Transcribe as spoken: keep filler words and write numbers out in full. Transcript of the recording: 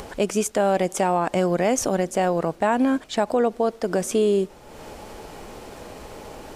Există rețeaua EURES, o rețea europeană, și acolo pot găsi